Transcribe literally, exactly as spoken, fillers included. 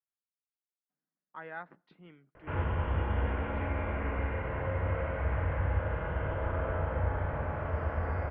I asked him to look into the kitchen.